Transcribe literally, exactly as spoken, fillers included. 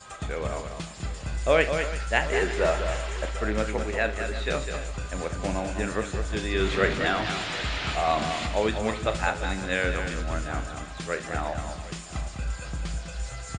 So, uh, all right, all right, that is uh, that's pretty much what we had for the show and what's going on with Universal Studios right now. Um, always more stuff happening there. There'll be more announcements right now.